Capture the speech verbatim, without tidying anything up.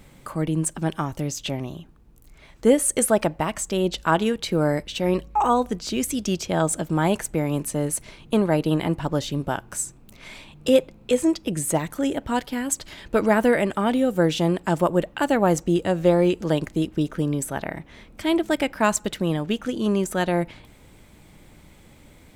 Recordings of an Author's Journey. This is like a backstage audio tour sharing all the juicy details of my experiences in writing and publishing books. It isn't exactly a podcast, but rather an audio version of what would otherwise be a very lengthy weekly newsletter, kind of like a cross between a weekly e-newsletter